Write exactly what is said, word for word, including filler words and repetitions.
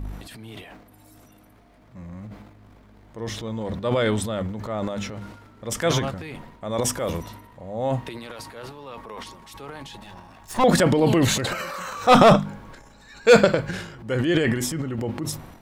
в мире. Угу. Прошлый Нор. Давай узнаем. Ну-ка, она что? Расскажи-ка. А она расскажет. О. Ты не рассказывала о прошлом? Что раньше делала? Сколько у тебя было бывших? Доверие, агрессивное любопытство.